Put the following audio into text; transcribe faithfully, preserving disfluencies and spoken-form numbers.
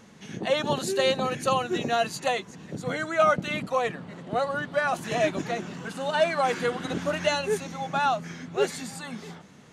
able to stand on its own in the United States. So here we are at the equator. We're going to rebounce the egg, okay? There's a little A right there. We're going to put it down and see if it will bounce. Let's just see.